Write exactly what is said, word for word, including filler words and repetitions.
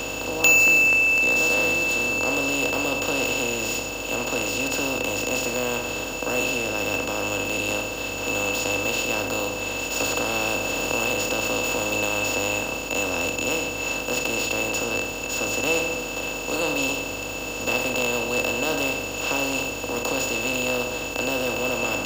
watching. You know, I'm gonna leave, I'm gonna put his, I'm gonna put his YouTube and his Instagram right here, like at the bottom of the video. You know what I'm saying? Make sure y'all go subscribe, run his stuff up for me. You know what I'm saying? And like, yeah, let's get straight into it. So today we're gonna be back again with another highly requested video, another one of my